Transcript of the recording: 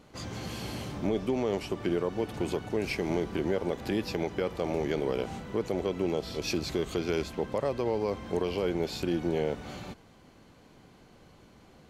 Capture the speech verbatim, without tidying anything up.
Мы думаем, что переработку закончим мы примерно к третьему-пятому января. В этом году нас сельское хозяйство порадовало, урожайность средняя.